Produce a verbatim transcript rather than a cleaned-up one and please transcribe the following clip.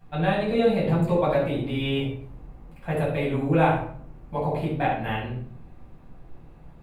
ตอนหน้านี้ก็ยังเห็นทำตัวปกติดีใครจะไปรู้ล่ะว่าเขาคิดแบบนั้น